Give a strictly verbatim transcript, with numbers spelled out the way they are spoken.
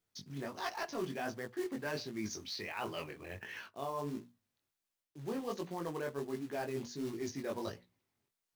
you know, I, I told you guys, man, pre-production be some shit. I love it, man. Um, when was the point or whatever where you got into N C double A?